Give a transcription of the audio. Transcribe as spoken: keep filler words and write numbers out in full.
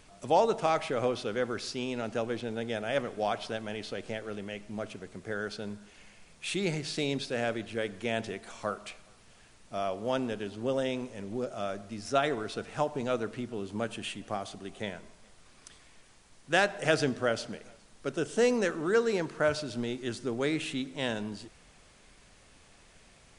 Of all the talk show hosts I've ever seen on television, and again, I haven't watched that many, so I can't really make much of a comparison, she seems to have a gigantic heart, uh, one that is willing and w- uh, desirous of helping other people as much as she possibly can. That has impressed me. But the thing that really impresses me is the way she ends.